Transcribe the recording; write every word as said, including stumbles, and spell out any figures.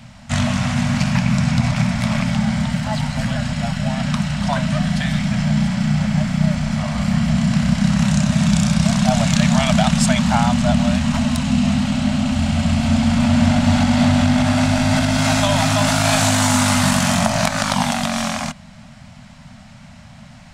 That way they run about the same times that way.